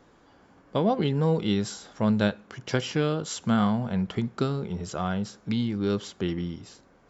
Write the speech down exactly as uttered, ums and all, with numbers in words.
but what we know is from that peculiar smile and twinkle in his eyes Lee loves babies